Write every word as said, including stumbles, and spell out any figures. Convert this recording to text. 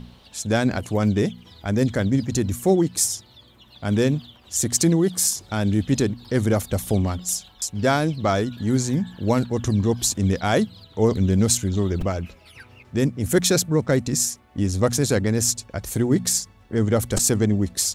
It's done at one day, and then can be repeated four weeks, and then sixteen weeks, and repeated every after four months. It's done by using one or two drops in the eye or in the nostrils of the bird. Then infectious bronchitis is vaccinated against at three weeks, every after seven weeks.